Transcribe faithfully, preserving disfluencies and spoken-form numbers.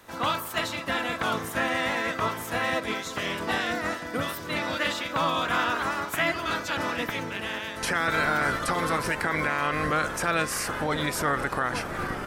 Kotze šitene, kotze, kotze biškene, rusti bude šikora, celu mančanu le fimmene. Chad, uh, Tom's obviously come down, but tell us what you saw of the crash.